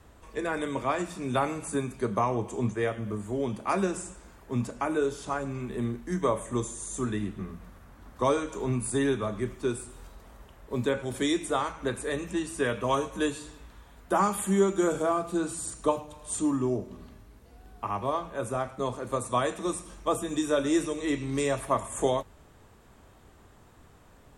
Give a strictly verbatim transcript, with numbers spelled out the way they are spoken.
In einem reichen Land sind gebaut und werden bewohnt alles und alle scheinen im Überfluss zu leben. Gold und Silber gibt es. Und der Prophet sagt letztendlich sehr deutlich, dafür gehört es, Gott zu loben. Aber er sagt noch etwas weiteres, was in dieser Lesung eben mehrfach vorkommt.